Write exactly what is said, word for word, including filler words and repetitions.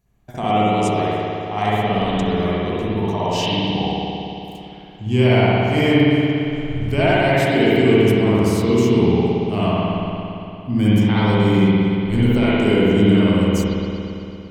I thought it was like iPhone or what people call sheeple. Yeah, and that actually I feel like is more of a social um, mentality in the fact that, you know, it's